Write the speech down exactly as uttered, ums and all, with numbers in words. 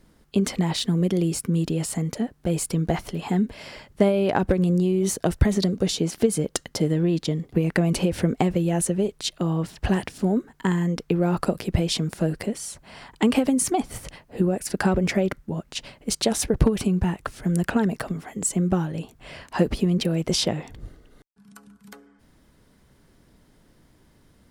International Middle East Media Center, based in Bethlehem. They are bringing news of President Bush's visit to the region. We are going to hear from Eva Yazovich of Platform and Iraq Occupation Focus, and Kevin Smith, who works for Carbon Trade Watch, is just reporting back from the climate conference in Bali. Hope you enjoy the show.